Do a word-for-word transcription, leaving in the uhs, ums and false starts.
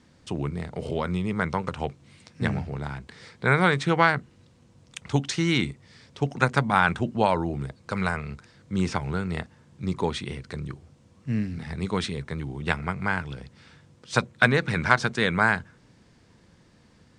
ศูนย์เนี่ยโอ้โหอันนี้นี่มันต้องกระทบอย่างมโหฬารดังนั้นตอนนี้เชื่อว่าทุกที่ทุกรัฐบาลทุกวอลลุ่มเนี่ยกำลังมีสองเรื่องเนี้ย negotiate กันอยู่นะฮะ negotiate กันอยู่อย่างมากๆเลยอันนี้เห็นภาพชัดเจนว่า